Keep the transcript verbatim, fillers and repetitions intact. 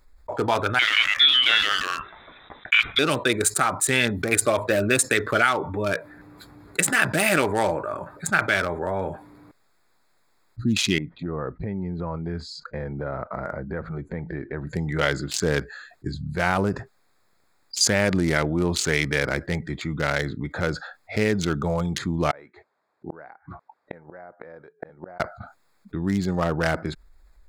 about the night. They don't think it's top ten based off that list they put out, but it's not bad overall, though. It's not bad overall. Appreciate your opinions on this, and uh, I definitely think that everything you guys have said is valid. Sadly, I will say that I think that you guys, because heads are going to like rap and rap at and rap. The reason why rap is